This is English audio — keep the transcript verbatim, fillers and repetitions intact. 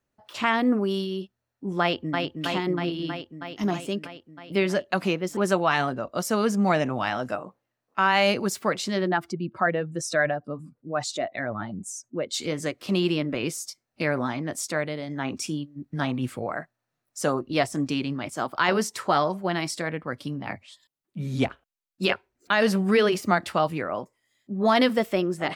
can we lighten, lighten, can lighten, we, lighten, lighten, and I think lighten, lighten, there's, a, okay, this was a while ago. So it was more than a while ago. I was fortunate enough to be part of the startup of WestJet Airlines, which is a Canadian-based airline that started in nineteen ninety-four. So yes, I'm dating myself. I was twelve when I started working there. Yeah. Yeah. I was really smart twelve-year-old. One of the things that